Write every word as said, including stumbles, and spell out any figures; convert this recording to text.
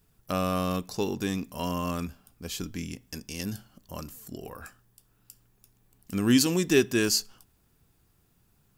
Uh, clothing on, that should be an in on floor. And the reason we did this,